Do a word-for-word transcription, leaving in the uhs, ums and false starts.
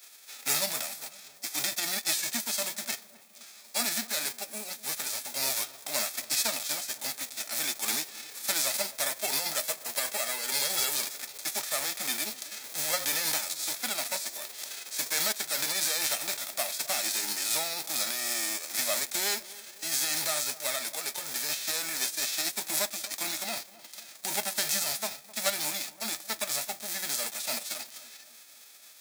Le nombre d'enfants. Il faut déterminer et surtout il faut s'en occuper. On évite à l'époque où on pouvait faire les enfants comme on veut, comme on a fait. Ici en Occident c'est compliqué. Avec l'économie, faire les enfants par rapport au nombre d'enfants, par rapport à la moyenne, vous allez vous occuper. Il faut travailler tous les lignes pour pouvoir donner une base. S'occuper de l'enfant c'est quoi? C'est permettre qu'à demain ils aient un jardin quelque part, on ne sait pas, ils aient une maison, que vous allez vivre avec eux, ils aient une base pour aller à l'école, l'école devient chère, l'université est chère, il faut pouvoir tout ça économiquement. Pour ne pas faire dix enfants, qui va les nourrir? On ne fait pas des enfants pour vivre des allocations en Occident.